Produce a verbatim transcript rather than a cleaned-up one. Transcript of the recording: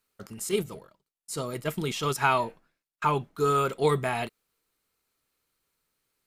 and save the world. So it definitely shows how how good or bad